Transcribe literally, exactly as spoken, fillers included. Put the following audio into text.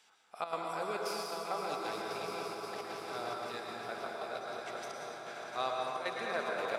Um, I would, I was nineteen, uh, and I thought, well, that's interesting. Um, I do have like a